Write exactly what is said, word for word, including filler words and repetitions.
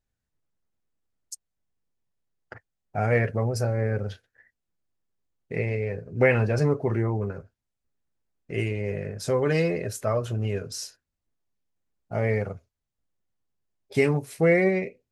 A ver, vamos a ver. Eh, bueno, ya se me ocurrió una. Eh, sobre Estados Unidos. A ver, ¿quién fue?